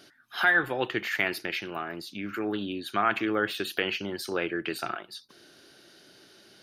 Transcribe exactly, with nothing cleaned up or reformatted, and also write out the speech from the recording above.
Higher voltage transmission lines usually use modular suspension insulator designs.